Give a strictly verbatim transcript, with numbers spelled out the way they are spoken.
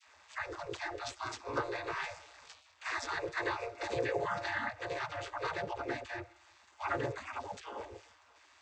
I couldn't count as last Monday night. As I, I know many of you were there, many others were not able to make it. What an incredible time.